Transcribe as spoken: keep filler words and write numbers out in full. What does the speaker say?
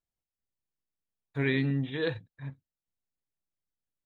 Cringe.